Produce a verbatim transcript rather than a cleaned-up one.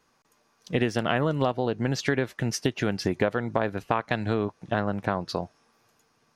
It is an island-level administrative constituency governed by the Thakandhoo Island Council.